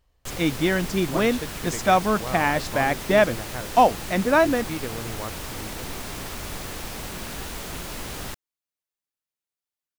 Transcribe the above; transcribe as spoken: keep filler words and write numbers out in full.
A guaranteed win, discover cashback debit. Oh, and did I mention...